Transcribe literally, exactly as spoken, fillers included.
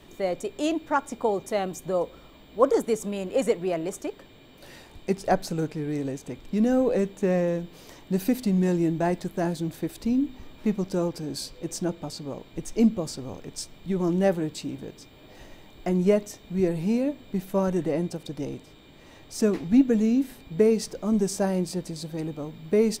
thirty. In practical terms, though, what does this mean? Is it realistic? It's absolutely realistic. You know, it, uh, the fifteen million by two thousand fifteen, people told us it's not possible, it's impossible, it's, you will never achieve it. And yet we are here before the, the end of the date. So we believe, based on the science that is available, based